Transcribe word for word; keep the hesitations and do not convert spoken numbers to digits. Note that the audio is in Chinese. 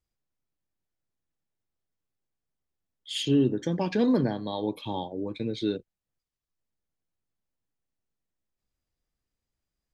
是的，专八这么难吗？我靠，我真的是